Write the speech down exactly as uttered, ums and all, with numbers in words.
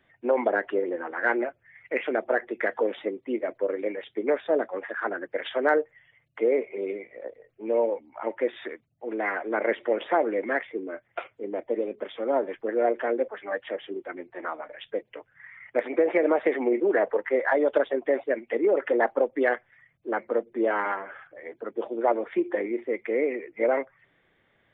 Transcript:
nombra a quien le da la gana. Es una práctica consentida por Elena Espinosa, la concejala de personal, que eh, no, aunque es la, la responsable máxima en materia de personal después del alcalde, pues no ha hecho absolutamente nada al respecto. La sentencia además es muy dura porque hay otra sentencia anterior que la propia, la propia, el propio juzgado cita y dice que llevan